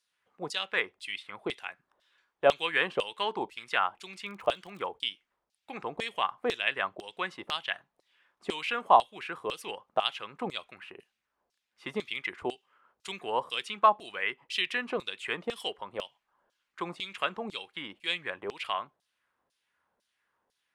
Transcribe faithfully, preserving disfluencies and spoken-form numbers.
穆加贝举行会谈，两国元首高度评价中经传统友谊，共同规划未来两国关系发展，就深化务实合作达成重要共识。习近平指出，中国和津巴布韦是真正的全天候朋友，中经传统友谊源远流长。